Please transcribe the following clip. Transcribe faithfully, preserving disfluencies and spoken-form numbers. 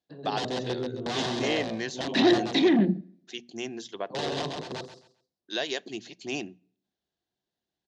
بعد في اتنين نزلوا بعد في اتنين نزلوا بعد لا يا ابني في اتنين